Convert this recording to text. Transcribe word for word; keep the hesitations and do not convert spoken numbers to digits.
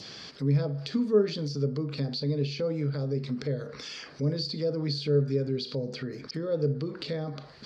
And we have two versions of the boot camps. I'm going to show you how they compare. One is Together We Serve, the other is Fold three. Here are the boot camp